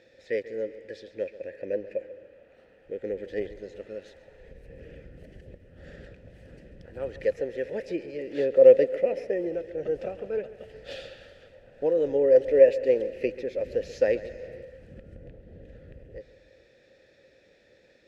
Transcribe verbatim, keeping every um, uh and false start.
say to them, this is not what I come in for. We're going over to this, look at this. And I always get them and say, what, you, you, you've got a big cross there and you're not going to talk about it? One of the more interesting features of this site